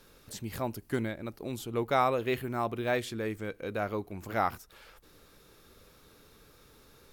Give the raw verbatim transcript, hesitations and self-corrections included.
dat migranten kunnen en dat onze lokale, regionaal bedrijfsleven uh, daar ook om vraagt.